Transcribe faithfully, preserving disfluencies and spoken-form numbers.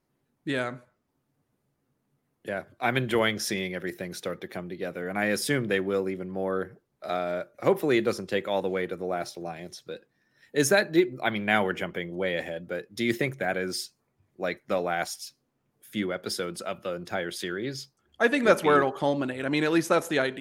Yeah. Yeah, I'm enjoying seeing everything start to come together, and I assume they will even more. Uh, hopefully it doesn't take all the way to the Last Alliance, but is that deep? I mean, now we're jumping way ahead, but do you think that is like the last few episodes of the entire series? I think that's where it'll culminate. I mean, at least that's the idea.